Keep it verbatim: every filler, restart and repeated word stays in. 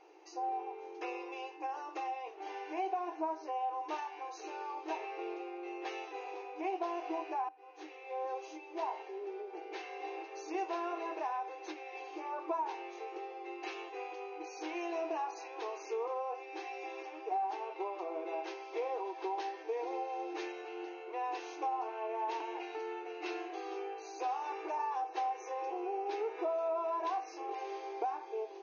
Só em mim também. Quem vai fazer uma canção pra mim? Quem vai contar um dia eu xingar? Se vai lembrar do dia que eu parti, e se lembrar se não sorri agora que eu contei minha história, só pra fazer o coração bater.